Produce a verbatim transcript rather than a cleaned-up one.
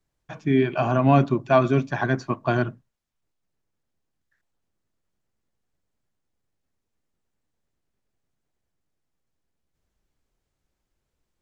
رحتي الأهرامات وبتاع وزرتي حاجات في القاهرة؟